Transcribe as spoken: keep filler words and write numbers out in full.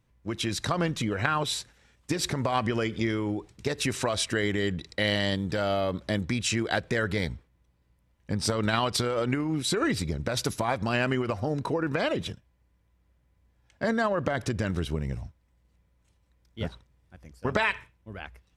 which is come into your house, discombobulate you, get you frustrated, and um, and beat you at their game. And so now it's a, a new series again. Best of five, Miami with a home court advantage in it. And now we're back to Denver's winning at home. Yeah, That's, I think so. We're back. We're back.